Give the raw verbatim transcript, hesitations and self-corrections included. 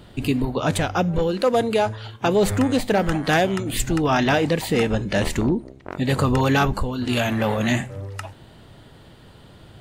Book. अच्छा अब ball तो बन गया, अब वो स्टू किस तरह बनता है? स्टू वाला इधर से बनता है स्टू। ये देखो बॉल अब खोल दिया इन लोगों ने।